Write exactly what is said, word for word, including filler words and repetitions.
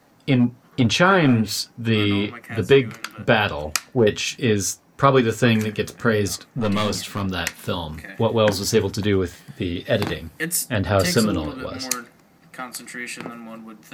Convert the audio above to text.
In in Chimes, the the big battle, which is probably the thing that gets praised the most from that film, okay. what Wells was able to do with the editing it's, and how seminal it was. More concentration than one would think.